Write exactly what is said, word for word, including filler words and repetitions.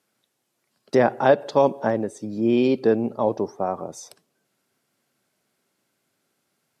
Der Albtraum eines jeden Autofahrers.